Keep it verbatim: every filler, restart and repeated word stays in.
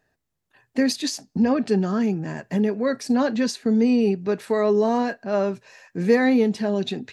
There's just no denying that. And it works not just for me, but for a lot of very intelligent